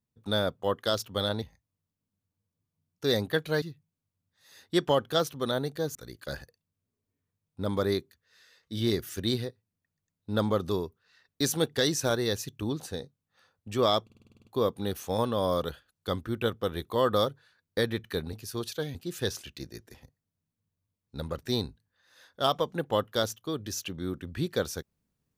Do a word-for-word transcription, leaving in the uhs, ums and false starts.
اپنا pod cost بنانے ہے تو اینکر ٹرائی. یہ پوڈ کاسٹ بنانے کا طریقہ ہے. نمبر ایک، یہ فری ہے. نمبر دو، اس میں کئی سارے ایسے ٹولز ہیں جو آپ کو اپنے فون اور کمپیوٹر پر ریکارڈ اور ایڈٹ کرنے کی سوچ رہے ہیں کی فیسلٹی دیتے ہیں. نمبر تین، آپ اپنے پوڈ کاسٹ کو ڈسٹریبیوٹ بھی کر سکتے